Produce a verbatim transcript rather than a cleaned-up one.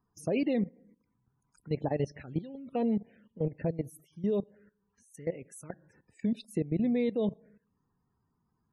Seite, eine kleine Skalierung dran und kann jetzt hier sehr exakt fünfzehn Millimeter